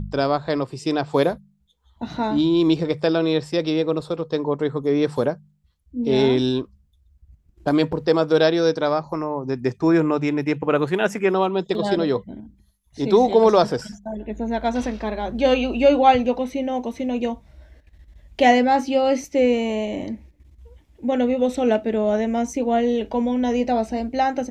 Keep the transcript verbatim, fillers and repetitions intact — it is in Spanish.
trabaja en oficina afuera. Ajá. Y mi hija que está en la universidad, que vive con nosotros, tengo otro hijo que vive fuera. El, también por temas de horario de trabajo, no, de, de estudios, no tiene tiempo para cocinar, así que normalmente claro, cocino yo. Claro. ¿Y sí, tú sí, cómo lo haces? El que está en la casa se encarga. Yo, yo, yo igual, yo cocino, cocino yo. Que además yo, este... Bueno, vivo sola, pero además igual como una dieta basada en plantas.